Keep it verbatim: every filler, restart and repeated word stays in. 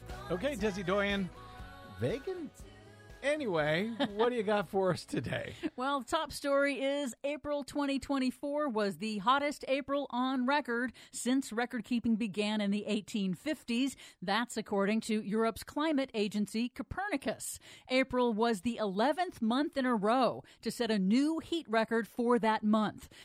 Okay, Desi Doyen. Vegan? Anyway, what do you got for us today? Well, the top story is April twenty twenty-four was the hottest April on record since record-keeping began in the eighteen fifties. That's according to Europe's climate agency, Copernicus. April was the eleventh month in a row to set a new heat record for that month.